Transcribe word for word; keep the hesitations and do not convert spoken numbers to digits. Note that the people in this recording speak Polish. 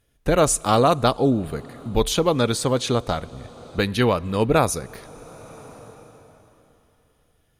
Teraz Ala da ołówek, bo trzeba narysować latarnię. Będzie ładny obrazek.